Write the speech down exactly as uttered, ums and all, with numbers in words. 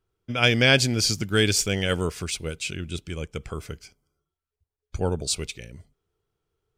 I imagine this is the greatest thing ever for Switch. It would just be like the perfect portable Switch game.